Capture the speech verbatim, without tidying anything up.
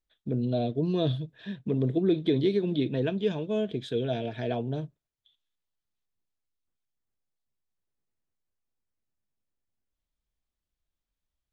Mình ờ, cũng ờ, mình mình cũng lưng chừng với cái công việc này lắm chứ không có thiệt sự là là hài lòng đâu.